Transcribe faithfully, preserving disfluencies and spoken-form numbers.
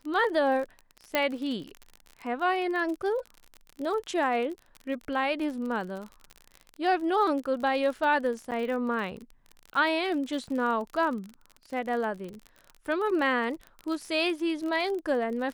"Mother," said he, "have I an uncle?" "No, child," replied his mother. "You have no uncle by your father's side or mine." "I am just now come," said Aladdin, "from a man who says he is my uncle and my